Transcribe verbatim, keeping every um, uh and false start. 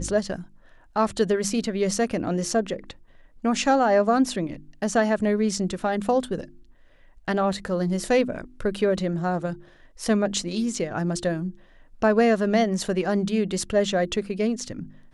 this letter, after the receipt of your second on this subject, nor shall I of answering it, as I have no reason to find fault with it. An article in his favour procured him, however, so much the easier, I must own, by way of amends for the undue displeasure I took against him,